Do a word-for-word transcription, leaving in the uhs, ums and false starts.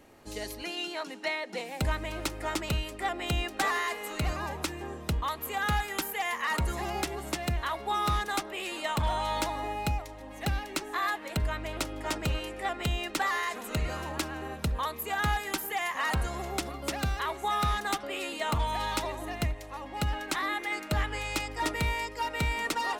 Just lean on me, baby. Coming, coming, coming back to you. Until you say I do, I wanna be your own. I've been coming, coming, coming back to you. Until you say I do, I wanna be your own. I've been coming, coming, coming back